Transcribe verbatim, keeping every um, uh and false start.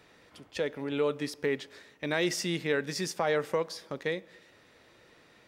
To check, reload this page. And I see here, this is Firefox, okay?